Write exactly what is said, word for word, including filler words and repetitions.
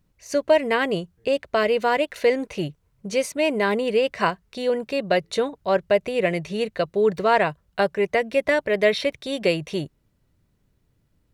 Super नानी एक पारिवारिक फ़िल्म थी जिसमें नानी रेखा की उनके बच्चों और पति रणधीर कपूर द्वारा अकृतज्ञता प्रदर्शित की गई थी।